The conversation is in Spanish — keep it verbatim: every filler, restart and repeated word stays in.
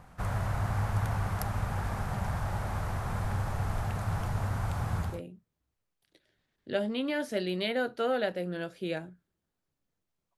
Okay. Los niños, el dinero, todo, la tecnología.